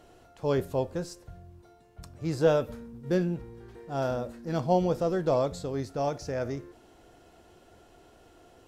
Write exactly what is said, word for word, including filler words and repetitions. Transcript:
totally focused. He's uh, been uh, in a home with other dogs, so he's dog savvy.